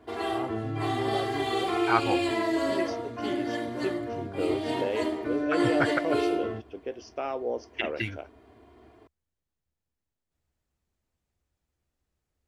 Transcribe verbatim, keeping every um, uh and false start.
Apple. Listen to keys, Tim Kinko's name, with any other consonant to get a Star Wars character.